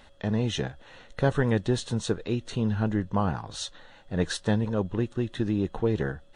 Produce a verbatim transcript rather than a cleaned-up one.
and Asia, covering a distance of eighteen hundred miles, and extending obliquely to the equator,